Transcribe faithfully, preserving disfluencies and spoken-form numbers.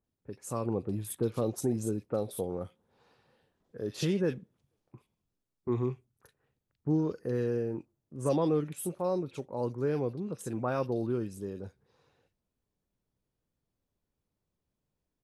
Pek sarmadı. Yüzükler Efendisi'ni izledikten sonra. E, şeyi de hı hı. Bu e, zaman örgüsünü falan da çok algılayamadım da senin bayağı da oluyor izleyeli.